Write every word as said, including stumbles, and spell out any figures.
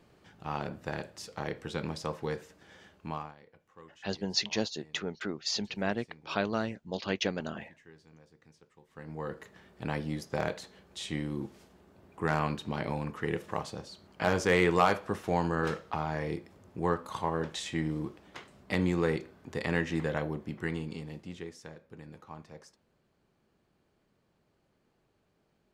uh, that I present myself with. My approach has been suggested to improve symptomatic Pili multi-Gemini as a conceptual framework, and I use that to ground my own creative process. As a live performer, I work hard to emulate the energy that I would be bringing in a D J set, but in the context